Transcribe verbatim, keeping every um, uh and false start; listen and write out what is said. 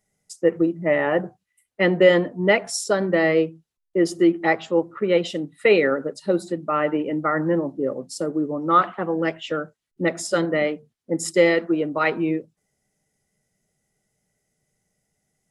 that we've had. And then next Sunday is the actual creation fair that's hosted by the Environmental Guild. So we will not have a lecture next Sunday. Instead, we invite you